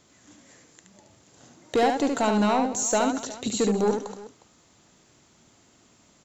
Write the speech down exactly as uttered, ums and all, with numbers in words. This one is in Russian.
пятый канал санкт петербург